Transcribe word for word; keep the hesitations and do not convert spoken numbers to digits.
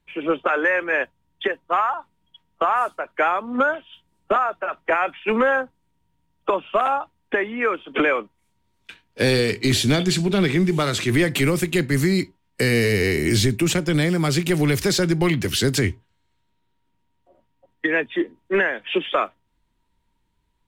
σωστά λέμε, και θα, θα τα κάνουμε, θα τα φτιάξουμε, το θα τελείωσε πλέον. Ε, η συνάντηση που ήταν εκείνη την Παρασκευή ακυρώθηκε επειδή ε, ζητούσατε να είναι μαζί και βουλευτές αντιπολίτευσης, έτσι? Ναι, σωστά.